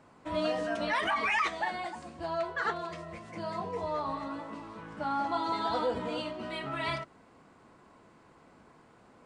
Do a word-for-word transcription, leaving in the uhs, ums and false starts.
Let's go on, go on, come on, leave me breath.